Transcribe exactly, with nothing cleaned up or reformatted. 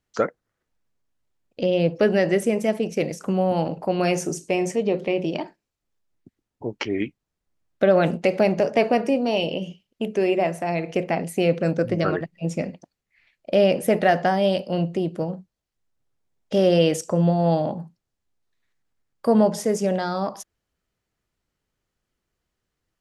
¿Tá? Eh, pues no es de ciencia ficción, es como, como de suspenso, yo creería. Ok, Pero bueno, te cuento, te cuento y me, y tú dirás a ver qué tal, si de pronto te llamó la vale. atención. Eh, se trata de un tipo que es como, como obsesionado